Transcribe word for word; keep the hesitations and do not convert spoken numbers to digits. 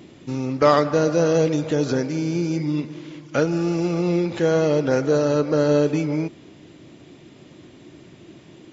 بعد ذلك زنيم أن كان ذا مال